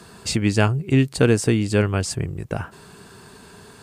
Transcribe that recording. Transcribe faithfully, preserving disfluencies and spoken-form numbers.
십이 장 일 절에서 이 절 말씀입니다.